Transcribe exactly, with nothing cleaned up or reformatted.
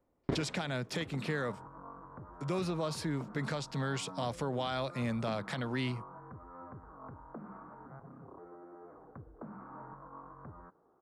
just kind of taking care of those of us who've been customers uh, for a while and uh, kind of re